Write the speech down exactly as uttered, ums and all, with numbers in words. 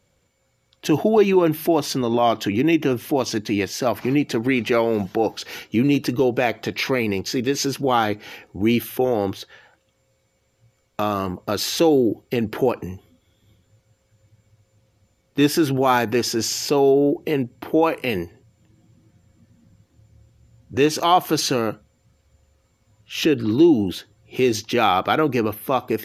To who are you enforcing the law to? You need to enforce it to yourself. You need to read your own books. You need to go back to training. See, this is why reforms um, are so important. This is why this is so important. This officer should lose his job. I don't give a fuck if